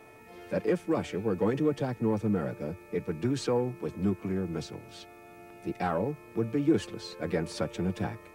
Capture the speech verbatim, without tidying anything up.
that if Russia were going to attack North America, it would do so with nuclear missiles. The Arrow would be useless against such an attack.